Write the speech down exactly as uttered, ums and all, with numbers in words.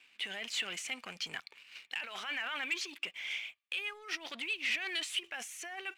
culturelle sur les cinq continents. Alors, en avant la musique. Et aujourd'hui, je ne suis pas seule